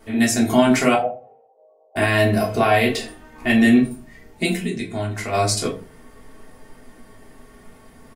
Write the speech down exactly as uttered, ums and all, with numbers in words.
luminance and contrast and apply it, and then increase the contrast.